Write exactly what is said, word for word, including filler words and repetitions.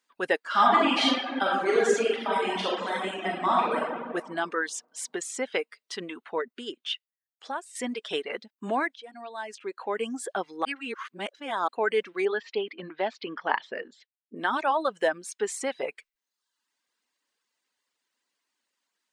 with a combination of real estate financial planning and modeling with numbers specific to Newport Beach, plus syndicated, more generalized recordings of recorded real estate investing classes, not all of them specific